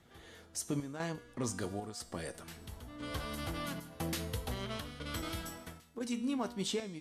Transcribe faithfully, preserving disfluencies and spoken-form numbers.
Вспоминаем разговоры с поэтом. В эти дни мы отмечаем